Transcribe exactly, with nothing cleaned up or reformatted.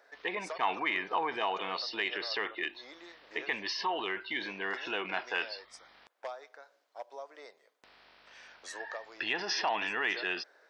Technicon with or without an oscillator circuit. They can be soldered using the reflow method. Piezo sound generators